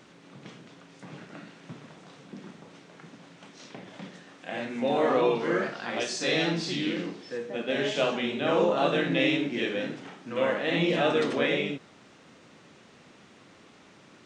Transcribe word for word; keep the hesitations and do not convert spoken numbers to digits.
And moreover, I say unto you, that there shall be no other name given, nor any other way